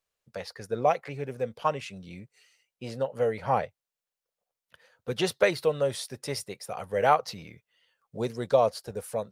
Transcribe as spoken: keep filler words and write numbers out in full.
best, because the likelihood of them punishing you is not very high. But just based on those statistics that I've read out to you with regards to the front